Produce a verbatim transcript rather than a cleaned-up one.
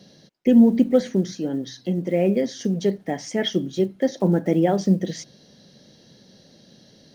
Té múltiples funcions, entre elles subjectar certs objectes o materials entre si.